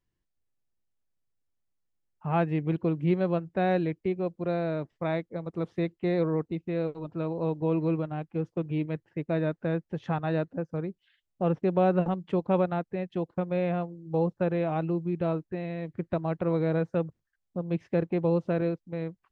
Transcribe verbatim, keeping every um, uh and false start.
हाँ जी बिल्कुल, घी में बनता है। लिट्टी को पूरा फ्राई मतलब सेक के रोटी से मतलब गोल गोल बना के उसको घी में सेका जाता है, तो छाना जाता है सॉरी। और उसके बाद हम चोखा बनाते हैं। चोखा में हम बहुत सारे आलू भी डालते हैं, फिर टमाटर वगैरह सब मिक्स करके बहुत सारे उसमें